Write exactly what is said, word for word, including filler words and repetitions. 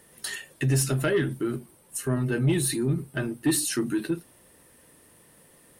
It is available from the museum and distributed